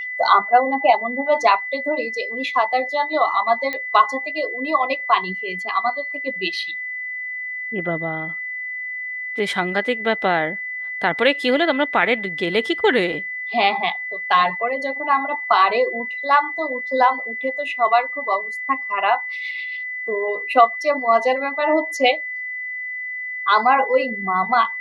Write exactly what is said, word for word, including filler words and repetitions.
তো আমরা ওনাকে এমন ভাবে জাপটে ধরি যে উনি সাঁতার জানলেও আমাদের বাঁচা থেকে উনি অনেক পানি খেয়েছে আমাদের থেকে বেশি। এ বাবা, যে সাংঘাতিক ব্যাপার! তারপরে কি হলো, তোমরা পাড়ে গেলে কি করে? হ্যাঁ হ্যাঁ, তো তারপরে যখন আমরা পাড়ে উঠলাম তো উঠলাম, উঠে তো সবার খুব অবস্থা খারাপ। তো সবচেয়ে মজার ব্যাপার হচ্ছে আমার ওই মামা